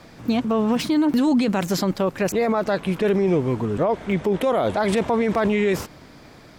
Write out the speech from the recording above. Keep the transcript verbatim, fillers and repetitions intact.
Nie, bo właśnie no, długie bardzo są te okresy. Nie ma takich terminów w ogóle. Rok i półtora. Także powiem pani, że jest